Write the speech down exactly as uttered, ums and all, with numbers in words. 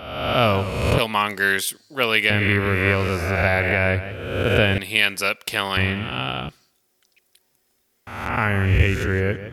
oh, Killmonger's really going to be revealed as the bad guy. But then he ends up killing uh, Iron Patriot.